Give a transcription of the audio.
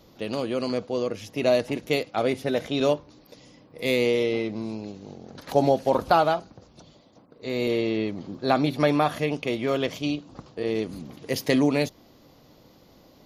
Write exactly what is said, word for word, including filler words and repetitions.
¿no? Yo no me puedo resistir a decir que habéis elegido eh, como portada eh, la misma imagen que yo elegí eh, este lunes